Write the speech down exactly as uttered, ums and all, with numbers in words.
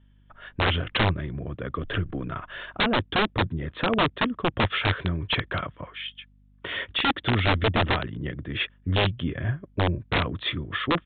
narzeczonej młodego trybuna, ale to podniecało tylko powszechną ciekawość. Ci, którzy widywali niegdyś Ligię u Plaucjuszów,